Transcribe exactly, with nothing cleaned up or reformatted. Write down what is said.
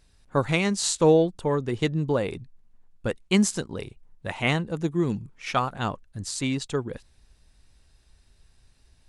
Her hand stole toward the hidden blade, but instantly the hand of the groom shot out and seized her wrist.